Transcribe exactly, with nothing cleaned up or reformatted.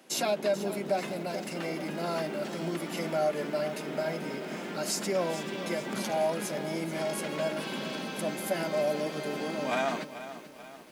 Shot that movie back in nineteen eighty-nine. The movie came out in nineteen ninety. I still get calls and emails and letters from fans all over the world. Wow.